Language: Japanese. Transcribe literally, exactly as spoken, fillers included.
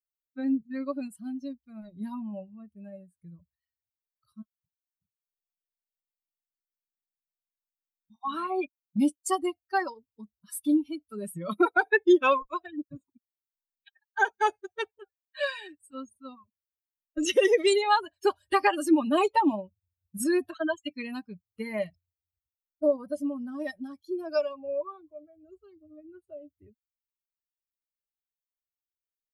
ぷん、じゅうごふん、さんじゅっぷん、いや、もう覚えてないですけど。か怖い。めっちゃでっかいおおスキンヘッドですよ。やばいです。そうそう。じビビります。そう、だから私もう泣いたもん。ずっと話してくれなくって。そう、私もうなや泣きながらもう、あ、ごめんなさいごめんなさいって